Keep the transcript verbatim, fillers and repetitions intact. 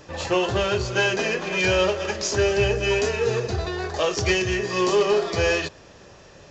Çok özledim yarim seni, az geliyor mecbur.